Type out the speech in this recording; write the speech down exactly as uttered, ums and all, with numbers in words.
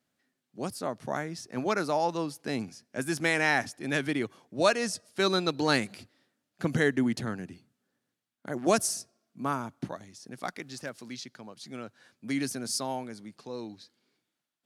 What's our price? And what is all those things? As this man asked in that video, what is fill in the blank compared to eternity? All right, what's my price? And if I could just have Felicia come up. She's going to lead us in a song as we close.